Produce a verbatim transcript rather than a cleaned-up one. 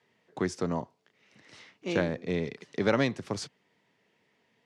questo no. E... Cioè, è, è veramente forse